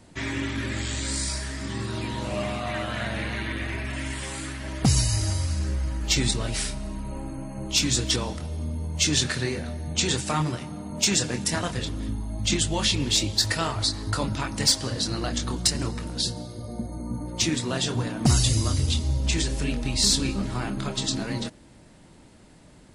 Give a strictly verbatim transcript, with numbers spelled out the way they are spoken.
Choose life. Choose a job. Choose a career. Choose a family. Choose a big television. Choose washing machines, cars, compact displays and electrical tin openers. Choose leisure wear and matching luggage. Choose a three-piece suite on hire purchase and a range of